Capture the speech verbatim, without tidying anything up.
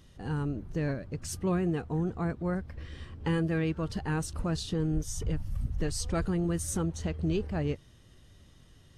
Um, they're exploring their own artwork, and they're able to ask questions if they're struggling with some technique. I